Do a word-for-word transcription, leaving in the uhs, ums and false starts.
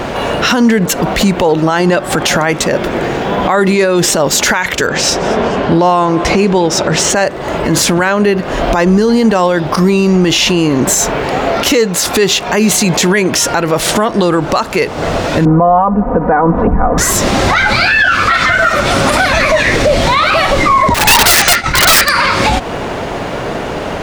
Hundreds of people line up for Tri-Tip. R D O sells tractors. Long tables are set and surrounded by million-dollar green machines. Kids fish icy drinks out of a front-loader bucket and mob the bouncy house.